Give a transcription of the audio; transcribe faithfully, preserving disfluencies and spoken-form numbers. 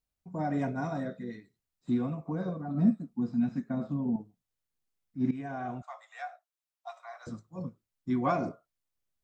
No haría nada, ya que si yo no puedo realmente, pues en ese caso iría a un familiar a traer esas cosas. Igual,